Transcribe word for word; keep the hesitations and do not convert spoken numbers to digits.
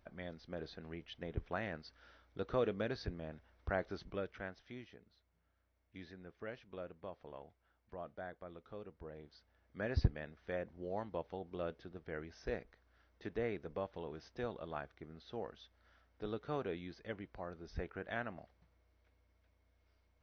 man's medicine reached native lands, Lakota medicine men practiced blood transfusions. Using the fresh blood of buffalo brought back by Lakota braves, medicine men fed warm buffalo blood to the very sick. Today, the buffalo is still a life-giving source. The Lakota use every part of the sacred animal.